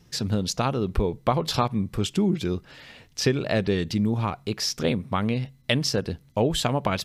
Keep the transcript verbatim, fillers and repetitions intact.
virksomheden startede på bagtrappen på studiet, til at de nu har ekstremt mange ansatte og samarbejds